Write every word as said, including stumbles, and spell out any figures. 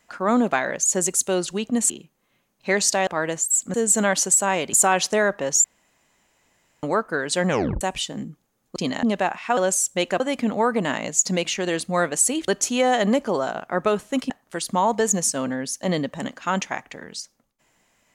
Coronavirus has exposed weaknesses. Hairstyle artists in our society, massage therapists, and workers are no exception. Latina about how stylists make up how they can organize to make sure there's more of a safety. Latia and Nicola are both thinking for small business owners and independent contractors.